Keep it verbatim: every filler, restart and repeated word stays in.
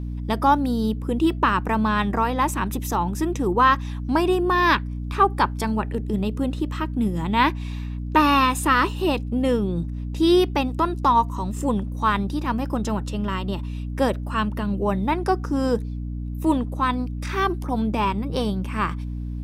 แล้วก็มีพื้นที่ป่าประมาณร้อยละสามสิบสองซึ่งถือว่าไม่ได้มากเท่ากับจังหวัดอื่นๆในพื้นที่ภาคเหนือนะแต่สาเหตุหนึ่งที่เป็นต้นตอของฝุ่นควันที่ทำให้คนจังหวัดเชียงรายเนี่ยเกิดความกังวลนั่นก็คือฝุ่นควันข้ามพรมแดนนั่นเองค่ะ